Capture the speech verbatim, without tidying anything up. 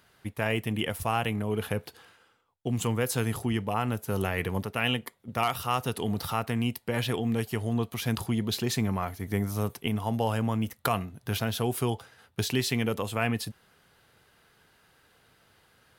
die tijd en die ervaring nodig hebt om zo'n wedstrijd in goede banen te leiden. Want uiteindelijk, daar gaat het om. Het gaat er niet per se om dat je honderd procent goede beslissingen maakt. Ik denk dat dat in handbal helemaal niet kan. Er zijn zoveel beslissingen dat als wij met z'n